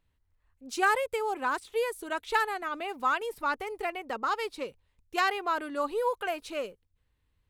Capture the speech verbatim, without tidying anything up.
જ્યારે તેઓ રાષ્ટ્રીય સુરક્ષાના નામે વાણી સ્વાતંત્ર્યને દબાવે છે, ત્યારે મારું લોહી ઉકળે છે.